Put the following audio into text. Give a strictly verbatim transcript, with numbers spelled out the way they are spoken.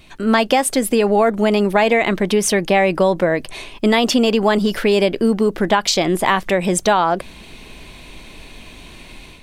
My guest is the award-winning writer and producer Gary Goldberg. In nineteen eighty-one, he created Ubu Productions after his dog.